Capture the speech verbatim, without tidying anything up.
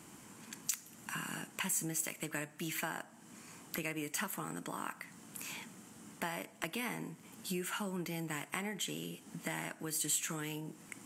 uh, pessimistic. They've got to beef up. They got to be the tough one on the block. But again, you've honed in that energy that was destroying